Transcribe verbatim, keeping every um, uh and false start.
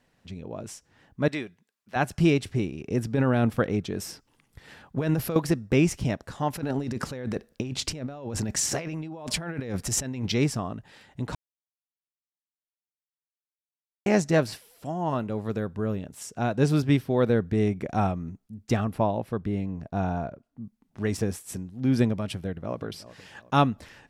it was. My dude, that's P H P. It's been around for ages. When the folks at Basecamp confidently declared that H T M L was an exciting new alternative to sending JSON, and as devs fawned over their brilliance. Uh, this was before their big um, downfall for being uh, racists and losing a bunch of their developers. Um,